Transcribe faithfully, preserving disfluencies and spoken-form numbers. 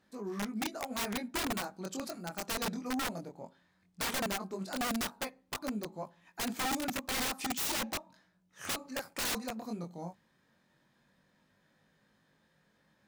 so mi ong hai ring pum nak la cho chak na ka te la du lo wang ado ko da kan na tum an nak pek pakan do ko and for even for pa future bak khot lak ka di lak bakan do ko